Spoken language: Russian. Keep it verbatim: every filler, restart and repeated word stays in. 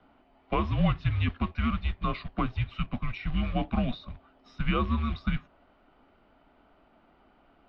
Позвольте мне подтвердить нашу позицию по ключевым вопросам, связанным с реформой.